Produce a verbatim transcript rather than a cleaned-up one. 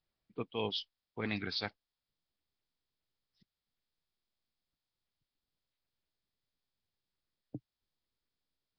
Todos pueden ingresar.